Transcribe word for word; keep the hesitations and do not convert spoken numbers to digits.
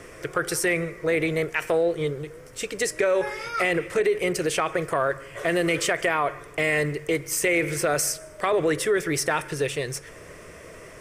the purchasing lady named Ethel, you know, she could just go and put it into the shopping cart, and then they check out, and it saves us probably two or three staff positions.